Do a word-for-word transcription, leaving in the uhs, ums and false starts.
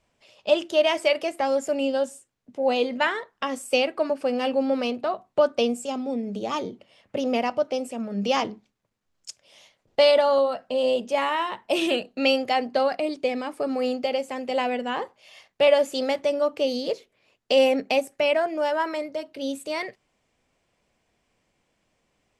Él quiere hacer que Estados Unidos vuelva a ser, como fue en algún momento, potencia mundial, primera potencia mundial. Pero eh, ya eh, me encantó el tema, fue muy interesante, la verdad, pero sí me tengo que ir. Em, espero nuevamente, Cristian,